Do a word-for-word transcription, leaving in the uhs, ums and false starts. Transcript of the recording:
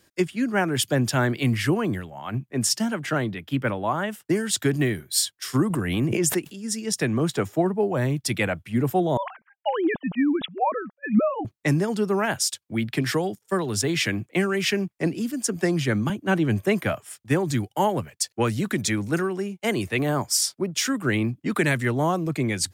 If you'd rather spend time enjoying your lawn instead of trying to keep it alive, there's good news. TruGreen is the easiest and most affordable way to get a beautiful lawn. All you have to do is water and mow. And they'll do the rest. Weed control, fertilization, aeration, and even some things you might not even think of. They'll do all of it, while you can do literally anything else. With TruGreen, you can have your lawn looking as